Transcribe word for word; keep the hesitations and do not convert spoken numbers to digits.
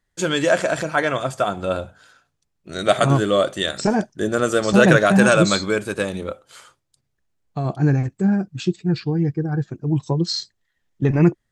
ما دي اخر اخر حاجه انا وقفت عندها لحد اه دلوقتي يعني. بس انا لان انا زي ما بس قلت انا لك رجعت لعبتها لها لما بص. كبرت تاني بقى. اه انا لعبتها مشيت فيها شويه كده، عارف، في الاول خالص، لان انا